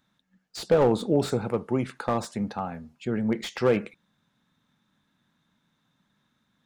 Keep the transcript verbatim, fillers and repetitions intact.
Spells also have a brief casting time, during which Drake